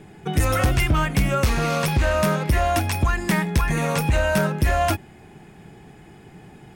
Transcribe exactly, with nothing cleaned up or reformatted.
Pure me money, yo, yo, yo, one night, yo, yo, yo.